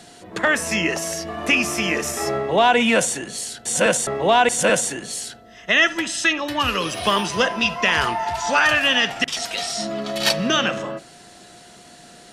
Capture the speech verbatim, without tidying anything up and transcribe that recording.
Perseus, Theseus, a lot of yusses, sus, a lot of susses. And every single one of those bums let me down, flatter than a discus. None of them